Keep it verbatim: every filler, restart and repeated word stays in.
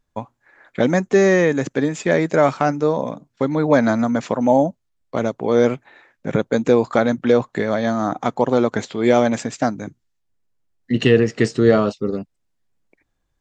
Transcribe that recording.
Realmente la experiencia ahí trabajando fue muy buena, ¿no? Me formó para poder de repente buscar empleos que vayan a- acorde a lo que estudiaba en ese instante. ¿Y qué eres, qué estudiabas, perdón?